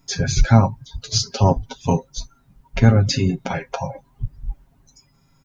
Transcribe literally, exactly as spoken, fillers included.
to escort to stop the vote, guaranteed by Paul.